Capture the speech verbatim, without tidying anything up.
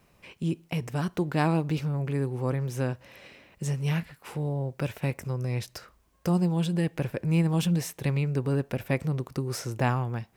И едва тогава бихме могли да говорим за, за някакво перфектно нещо. То не може да е перфектно. Ние не можем да се стремим да бъде перфектно, докато го създаваме.